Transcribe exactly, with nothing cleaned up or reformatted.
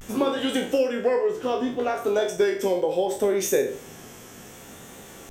His mother using forty rubbers. Called people asked the next day, told him the whole story. He said,